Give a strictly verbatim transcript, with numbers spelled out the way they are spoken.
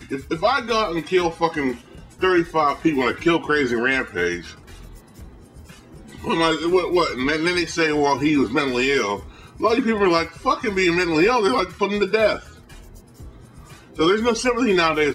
If, if I go out and kill fucking thirty-five people on a kill crazy rampage, what, am I, what, what? And then they say, well, he was mentally ill. A lot of people are like, fucking being mentally ill, they're like putting him to death. So there's no sympathy nowadays